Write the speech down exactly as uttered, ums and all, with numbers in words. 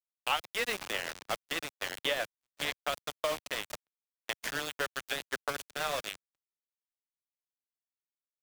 I'm getting there. I'm getting there. Yes, be a custom phone case and truly represent your personality.